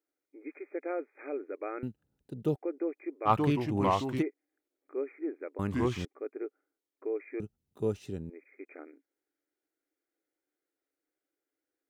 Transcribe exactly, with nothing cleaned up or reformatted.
یہِ چھِ سٮ۪ٹھاہ سہل زبان تہٕ دۄہ کھۄتہٕ دۄہ چھِ باقٕے ٹوٗرِسٹ تہِ کٲشرِ زبانہِ ہٕنٛدِ خٲطرٕ کٲشُر کٲشرٮ۪ن نِش ہیٚچھان